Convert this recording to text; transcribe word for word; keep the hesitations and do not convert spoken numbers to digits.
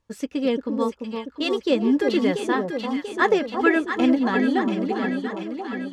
Music കേൾക്കുമ്പോ എനിക്ക് എന്തൊരു രസാ. അതെപ്പോഴും എന്നെ നല്ല മൂഡിലാണ്.